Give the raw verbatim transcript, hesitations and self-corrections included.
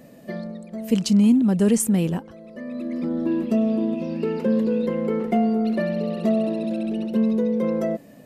في الجنين مدور سميلة.